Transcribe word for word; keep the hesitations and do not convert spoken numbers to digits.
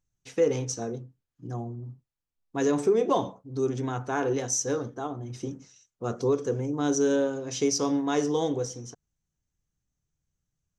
diferente, sabe? Não. Mas é um filme bom, Duro de Matar, ali, ação e tal, né? Enfim, o ator também, mas ah, achei só mais longo, assim, sabe?